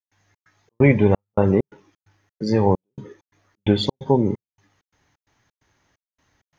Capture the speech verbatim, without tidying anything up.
Rue de la Vallée, zéro deux, deux cents Pommier